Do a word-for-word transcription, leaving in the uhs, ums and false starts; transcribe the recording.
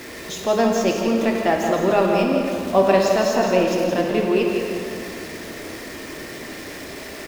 Poden ser contractats laboralment o prestar serveis retribuïts